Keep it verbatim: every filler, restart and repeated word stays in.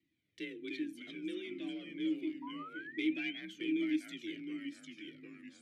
which is a million dollar movie made by an actual movie studio.